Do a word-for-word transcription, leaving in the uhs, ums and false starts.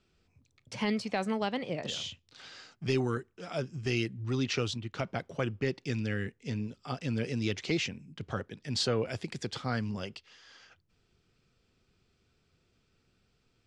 ten, twenty eleven-ish. Yeah. They were uh, they had really chosen to cut back quite a bit in their in uh, in the in the education department, and so I think at the time, like